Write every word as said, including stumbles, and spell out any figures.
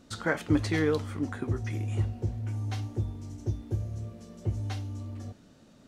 Craft material from Coober Pedy.